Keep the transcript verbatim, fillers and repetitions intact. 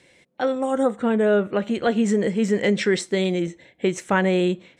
a lot of kind of like he like he's an he's an interesting, he's he's funny,